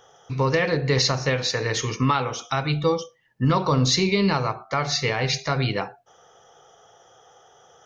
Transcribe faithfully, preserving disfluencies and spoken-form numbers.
Sin poder deshacerse de sus malos hábitos, no consiguen adaptarse a esta vida.